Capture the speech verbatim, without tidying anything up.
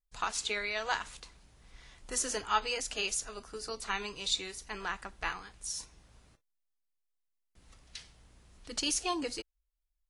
posterior left. This is an obvious case of occlusal timing issues and lack of balance. The T-scan gives you